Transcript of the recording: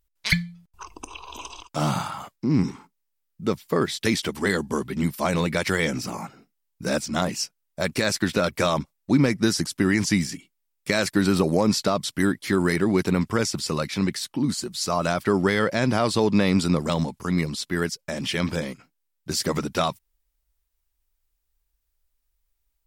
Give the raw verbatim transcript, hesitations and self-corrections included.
Ah, mmm. The first taste of rare bourbon you finally got your hands on. That's nice. At Caskers dot com, we make this experience easy. Caskers is a one-stop spirit curator with an impressive selection of exclusive, sought-after, rare, and household names in the realm of premium spirits and champagne. Discover the top